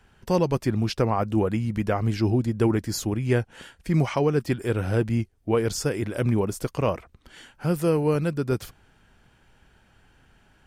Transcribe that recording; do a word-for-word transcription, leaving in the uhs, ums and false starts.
طالبت المجتمع الدولي بدعم جهود الدولة السورية في محاولة الإرهاب وإرساء الأمن والاستقرار. هذا ونددت